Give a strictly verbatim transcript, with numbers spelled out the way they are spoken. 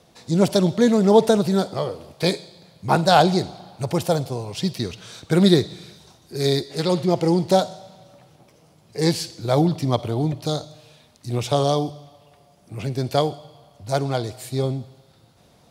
Y no está en un pleno y no vota, no tiene nada. No, usted manda a alguien, no puede estar en todos los sitios. Pero mire, eh, es la última pregunta, es la última pregunta y nos ha dado, nos ha intentado dar una lección